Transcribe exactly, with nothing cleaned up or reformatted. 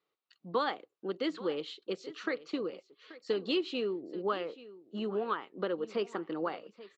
But with this wish, it's a trick to it. So it gives you what you want, but it would take something away.